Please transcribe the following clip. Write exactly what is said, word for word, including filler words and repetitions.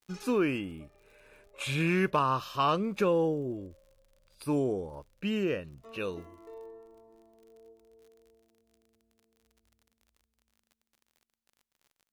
醉，只把杭州作汴州。